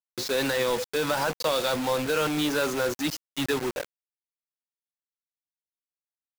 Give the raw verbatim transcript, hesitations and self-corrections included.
توسعه نیافته و حتی عقب مانده را نیز از نزدیک دیده بودند.